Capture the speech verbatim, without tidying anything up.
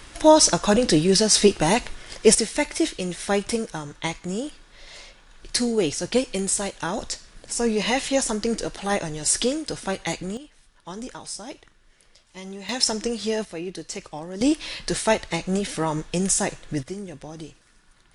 Pause, according to users' feedback, is effective in fighting um, acne two ways, okay, inside out. So you have here something to apply on your skin to fight acne on the outside, and you have something here for you to take orally to fight acne from inside within your body.